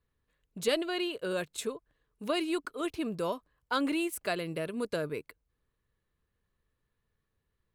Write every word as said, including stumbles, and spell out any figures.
جَنؤری ٲٹھ چھُ ؤرۍ یُک ٲٹھم دۄہ اَنگریزی کیلنڈر مُطٲبِق۔